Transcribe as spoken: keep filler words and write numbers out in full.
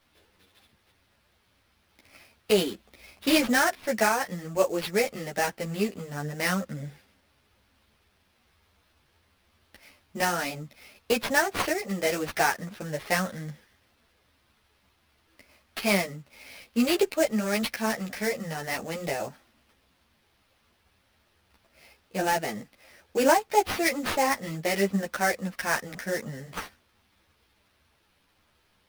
eight. He has not forgotten what was written about the mutant on the mountain. nine. It's not certain that it was gotten from the fountain. ten. You need to put an orange cotton curtain on that window. eleven. We like that certain satin better than the carton of cotton curtains.